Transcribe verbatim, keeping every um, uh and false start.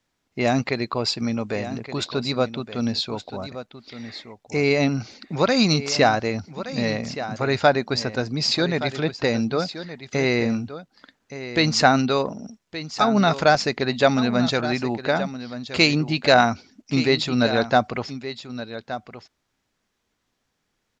e anche le cose meno belle, custodiva tutto nel suo cuore. E eh, vorrei iniziare, eh, vorrei fare questa trasmissione riflettendo e pensando a una frase che leggiamo nel Vangelo di Luca, che indica invece una realtà profonda.